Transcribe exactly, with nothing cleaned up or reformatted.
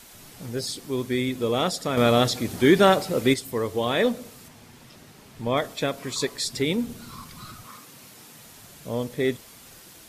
And this will be the last time I'll ask you to do that, at least for a while. Mark chapter sixteen, on page